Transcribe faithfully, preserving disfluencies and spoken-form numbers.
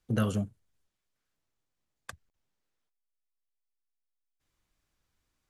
d'argent.